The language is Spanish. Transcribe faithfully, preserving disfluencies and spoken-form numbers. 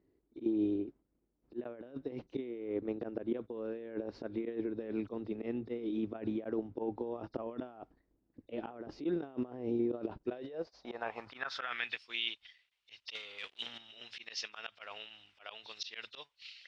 Y la verdad es que me encantaría poder salir del continente y variar un poco. Hasta ahora eh, a Brasil nada más he ido a las playas y en Argentina solamente fui este, un, un fin de semana para un, para un concierto.